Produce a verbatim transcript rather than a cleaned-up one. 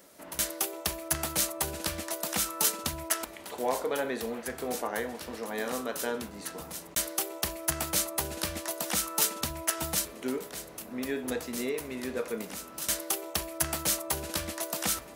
trois comme à la maison, exactement pareil, on ne change rien, matin, midi, soir. deux, milieu de matinée, milieu d'après-midi.